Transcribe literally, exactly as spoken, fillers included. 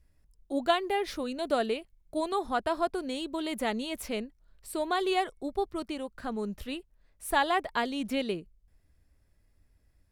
উগান্ডার সৈন্যদলে কোনও হতাহত নেই বলে জানিয়েছেন সোমালিয়ার উপ প্রতিরক্ষামন্ত্রী সালাদ আলি জেলে।